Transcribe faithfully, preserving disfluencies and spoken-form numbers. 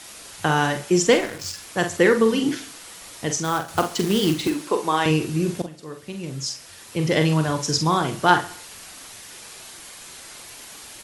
uh, is theirs. That's their belief. It's not up to me to put my viewpoints or opinions into anyone else's mind. But